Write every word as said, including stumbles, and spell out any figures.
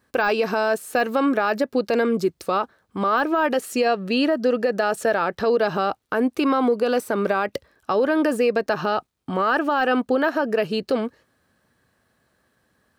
प्रायः सर्वं राजपुतनं जित्वा, मारवाडस्य वीरदुर्गदासराठौरः अन्तिममुगलसम्राट् औरङ्गजेबतः मारवारं पुनः ग्रहीतुं